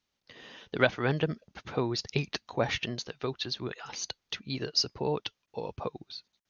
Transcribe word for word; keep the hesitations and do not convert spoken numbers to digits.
The referendum proposed eight questions that voters were asked to either support or oppose.